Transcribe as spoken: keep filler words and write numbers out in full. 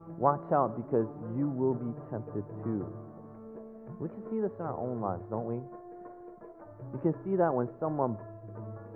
Watch out, because you will be tempted too. We can see this in our own lives, don't we? You can see that when someone